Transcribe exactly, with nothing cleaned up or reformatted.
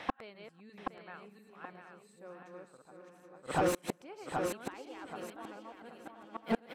happen using their mouth. I'm so true. So additionally,